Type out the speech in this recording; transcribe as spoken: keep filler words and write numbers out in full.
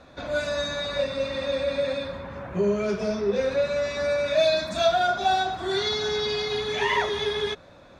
For the